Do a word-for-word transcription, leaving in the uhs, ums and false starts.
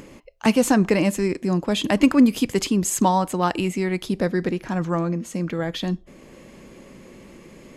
I guess I'm going to answer the, the one question. I think when you keep the team small, it's a lot easier to keep everybody kind of rowing in the same direction.